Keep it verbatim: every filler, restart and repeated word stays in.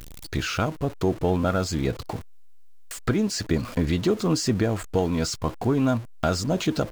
спеша потопал на разведку. В принципе, ведет он себя вполне спокойно, а значит,